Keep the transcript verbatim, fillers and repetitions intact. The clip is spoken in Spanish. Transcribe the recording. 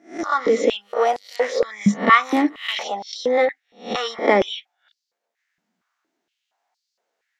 donde se encuentra son España, Argentina e Italia.